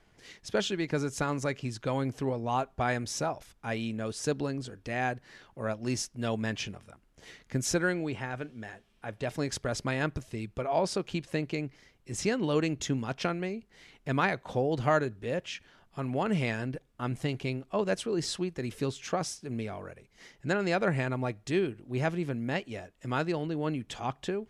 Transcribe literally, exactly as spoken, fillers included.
especially because it sounds like he's going through a lot by himself, that is no siblings or dad, or at least no mention of them. Considering we haven't met, I've definitely expressed my empathy, but also keep thinking, is he unloading too much on me? Am I a cold-hearted bitch? On one hand, I'm thinking, oh, that's really sweet that he feels trust in me already. And then on the other hand, I'm like, dude, we haven't even met yet. Am I the only one you talk to?